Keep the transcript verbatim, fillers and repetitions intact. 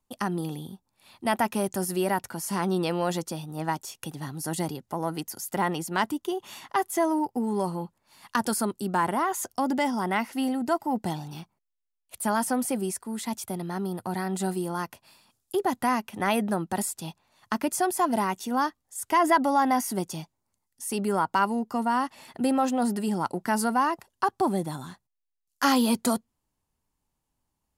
a milí. Na takéto zvieratko sa ani nemôžete hnevať, keď vám zožerie polovicu strany z matiky a celú úlohu. A to som iba raz odbehla na chvíľu do kúpeľne. Chcela som si vyskúšať ten mamin oranžový lak. Iba tak, na jednom prste. A keď som sa vrátila, skaza bola na svete. Sibila Pavúková by možno zdvihla ukazovák a povedala: A je to